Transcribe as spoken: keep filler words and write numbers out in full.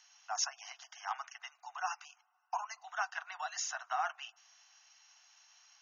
खुलासा यह है कि क़यामत के दिन गुमराह भी और उन्हें गुमराह करने वाले सरदार भी